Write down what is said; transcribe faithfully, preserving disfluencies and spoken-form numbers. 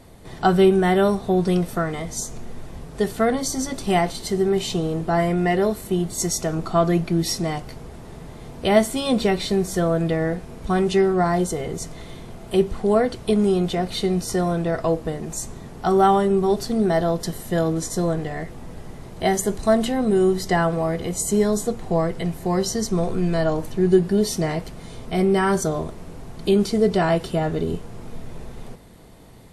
of a metal holding furnace. The furnace is attached to the machine by a metal feed system called a gooseneck. As the injection cylinder plunger rises, a port in the injection cylinder opens, allowing molten metal to fill the cylinder. As the plunger moves downward, it seals the port and forces molten metal through the gooseneck and nozzle into the die cavity.